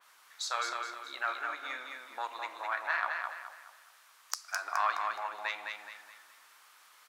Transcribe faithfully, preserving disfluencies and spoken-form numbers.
So, you know, who are you modelling right now? And are you modelling